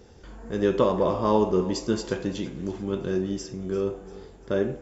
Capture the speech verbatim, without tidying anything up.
and they will talk about how the business strategic movement every single time